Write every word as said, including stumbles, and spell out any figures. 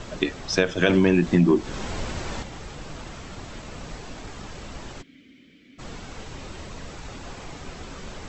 بس هي في الغالب من الاثنين دول.